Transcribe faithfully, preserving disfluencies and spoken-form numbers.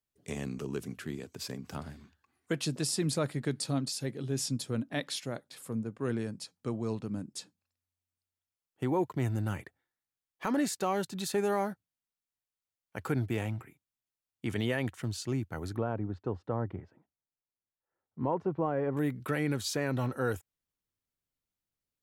and the living tree at the same time. Richard, this seems like a good time to take a listen to an extract from the brilliant Bewilderment. He woke me in the night. How many stars did you say there are? I couldn't be angry. Even yanked from sleep, I was glad he was still stargazing. Multiply every grain of sand on Earth